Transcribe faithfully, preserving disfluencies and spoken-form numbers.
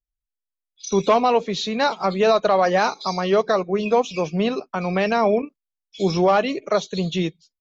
Tothom a l'oficina havia de treballar amb allò que el Windows dos mil anomena un "usuari restringit".